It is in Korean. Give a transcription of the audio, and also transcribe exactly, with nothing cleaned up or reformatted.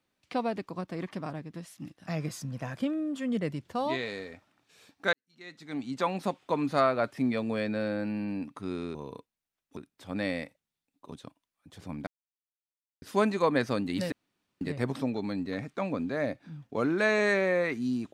지켜봐야 될 것 같다 이렇게 말하기도 했습니다. 알겠습니다. 김준일 에디터. 예. 그러니까 이게 지금 이정섭 검사 같은 경우에는 그 어, 전에 거죠. 죄송합니다. 수원지검에서 이제, 네. 이제 네. 대북 송금은 이제 했던 건데 음. 원래 이